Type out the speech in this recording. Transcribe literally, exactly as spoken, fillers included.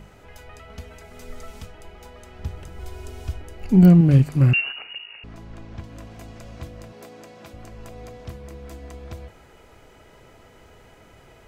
Then make my